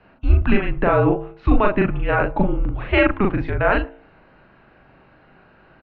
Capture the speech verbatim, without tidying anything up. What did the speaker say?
implementado su maternidad como mujer profesional?